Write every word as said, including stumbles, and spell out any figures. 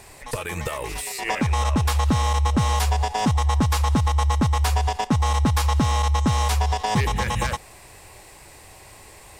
Parentaus.